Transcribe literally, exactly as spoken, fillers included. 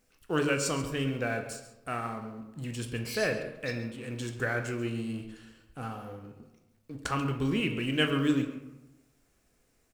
Or is that something that um, you've just been fed and and just gradually um, come to believe, but you never really